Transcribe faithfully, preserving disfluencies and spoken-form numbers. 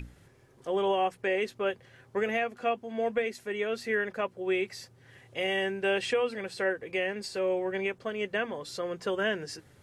a little off base, but we're going to have a couple more bass videos here in a couple weeks, and uh, shows are going to start again, so we're going to get plenty of demos. So until then, this is